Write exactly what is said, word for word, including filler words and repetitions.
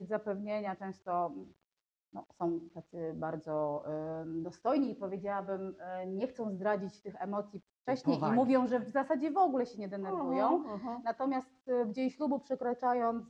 zapewnienia często no, są tacy bardzo y, dostojni i powiedziałabym, y, nie chcą zdradzić tych emocji wcześniej i mówią, że w zasadzie w ogóle się nie denerwują. Uh-huh, uh-huh. Natomiast y, w dzień ślubu przekraczając